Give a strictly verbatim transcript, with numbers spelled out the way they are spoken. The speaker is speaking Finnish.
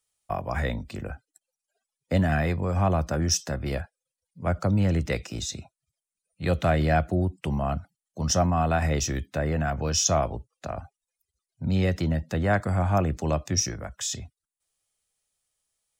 haava henkilö. Enää ei voi halata ystäviä, vaikka mieli tekisi. Jotain jää puuttumaan, kun samaa läheisyyttä ei enää voi saavuttaa. Mietin, että jääköhän halipula pysyväksi.